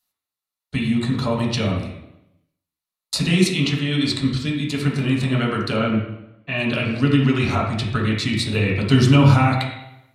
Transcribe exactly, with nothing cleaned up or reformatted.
but you can call me Johnny. Today's interview is completely different than anything I've ever done, and I'm really, really happy to bring it to you today, but there's no hack.